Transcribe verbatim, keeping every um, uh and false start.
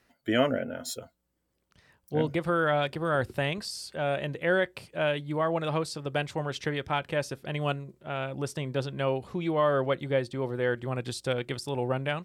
be on right now. So we'll yeah. give her uh, give her our thanks. Uh, and Eric, uh, you are one of the hosts of the Benchwarmers Trivia Podcast. If anyone uh, listening doesn't know who you are or what you guys do over there, do you want to just uh, give us a little rundown?